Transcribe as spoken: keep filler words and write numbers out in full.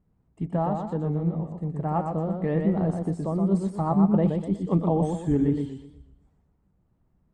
Die Darstellungen auf dem Krater gelten als besonders farbenprächtig und ausführlich.